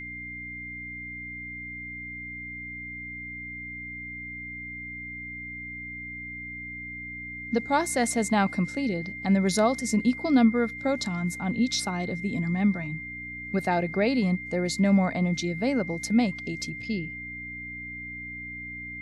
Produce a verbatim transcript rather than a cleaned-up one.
The process has now completed, and the result is an equal number of protons on each side of the inner membrane. Without a gradient, there is no more energy available to make A T P.